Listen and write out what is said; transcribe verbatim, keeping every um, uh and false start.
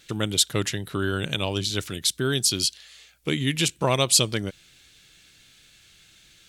tremendous coaching career and all these different experiences. But you just brought up something that